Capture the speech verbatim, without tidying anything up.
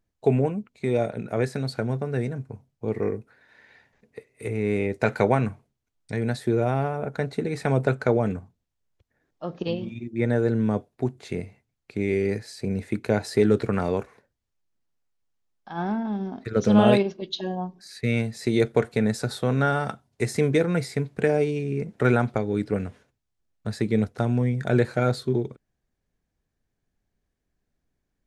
común que a, a veces no sabemos dónde vienen, po, por eh, Talcahuano. Hay una ciudad acá en Chile que se llama Talcahuano Ok. y viene del mapuche, que significa cielo tronador. Ah, Cielo eso no lo tronador, había escuchado. sí, sí, es porque en esa zona es invierno y siempre hay relámpago y trueno. Así que no está muy alejada su...